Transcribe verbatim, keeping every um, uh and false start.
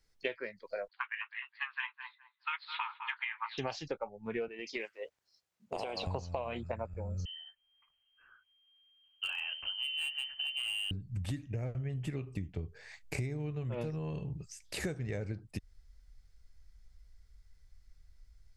ひゃくえんとかでも食べれて、全然、それこそよく言うマシマシとかも無料でできるんで、めちゃめちゃコスパはいいかなって思います。ラーメン二郎っていうと、慶応の水戸の近くにあるって